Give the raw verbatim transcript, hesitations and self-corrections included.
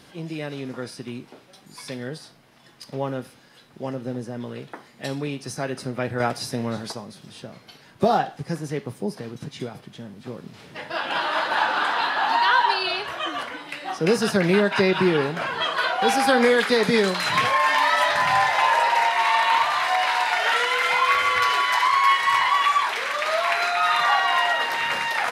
Indiana University singers. One of, one of them is Emily. And we decided to invite her out to sing one of her songs from the show. But because it's April Fool's Day, we put you after Jeremy Jordan. You got me. So this is her New York debut. This is her New York debut.